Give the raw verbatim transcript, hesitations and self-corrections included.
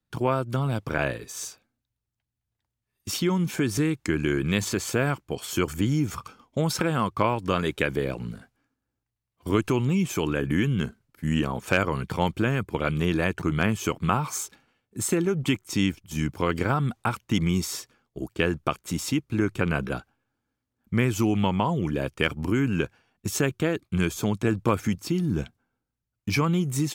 trois dans la presse. Si on ne faisait que le nécessaire pour survivre, on serait encore dans les cavernes. Retourner sur la Lune, puis en faire un tremplin pour amener l'être humain sur Mars, c'est l'objectif du programme Artemis, auquel participe le Canada. Mais au moment où la Terre brûle, ces quêtes ne sont-elles pas futiles? J'en ai discuté